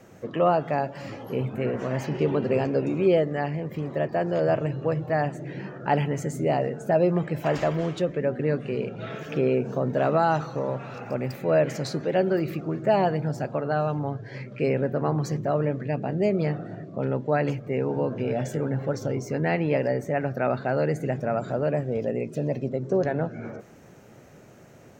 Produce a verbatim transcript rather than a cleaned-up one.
cloaca, este, bueno, hace un tiempo entregando viviendas, en fin, tratando de dar respuestas a las necesidades. Sabemos que falta mucho, pero creo que, que con trabajo, con esfuerzo, superando dificultades, nos acordábamos que retomamos esta obra en plena pandemia, con lo cual este, hubo que hacer un esfuerzo adicional y agradecer a los trabajadores y las trabajadoras de la Dirección de Arquitectura, ¿no?